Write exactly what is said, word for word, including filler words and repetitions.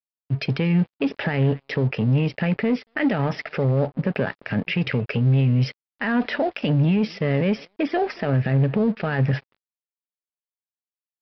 to do is play Talking Newspapers and ask for the Black Country Talking News. Our Talking News service is also available via the